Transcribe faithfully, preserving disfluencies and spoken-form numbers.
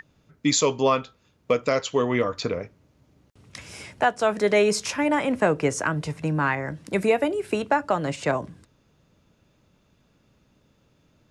be so blunt, but that's where we are today. That's all for today's China in Focus. I'm Tiffany Meyer. If you have any feedback on the show,